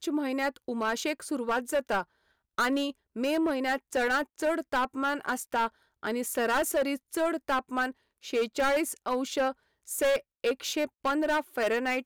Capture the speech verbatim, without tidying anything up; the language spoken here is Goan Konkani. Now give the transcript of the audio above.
मार्च म्हयन्यांत उमाशेक सुरवात जाता आनी मे म्हयन्यांत चडांत चड तापमान आसता आनी सरासरी चड तापमान शेचाळीस अंश से एकशे पंदरा फॅरॅनहाइट